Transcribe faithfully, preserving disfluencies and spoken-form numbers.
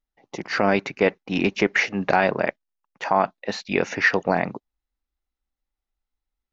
to try to get the Egyptian dialect taught as the official language.